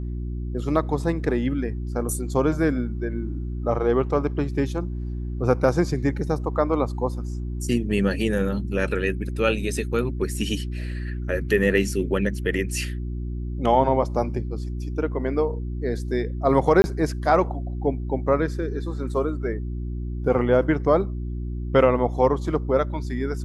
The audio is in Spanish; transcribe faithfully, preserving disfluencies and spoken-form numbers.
es una cosa increíble. O sea, los sensores de la realidad virtual de PlayStation, o sea, te hacen sentir que estás tocando las cosas. Sí, me imagino, ¿no? La realidad virtual y ese juego, pues sí, ha de tener ahí su buena experiencia. No, no, bastante. O sea, sí, sí te recomiendo, este, a lo mejor es, es caro co- co- comprar ese, esos sensores de, de realidad virtual, pero a lo mejor si lo pudiera conseguir de